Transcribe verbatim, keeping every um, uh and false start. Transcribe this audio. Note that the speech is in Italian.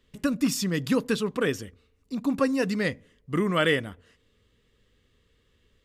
e tantissime ghiotte sorprese, in compagnia di me, Bruno Arena.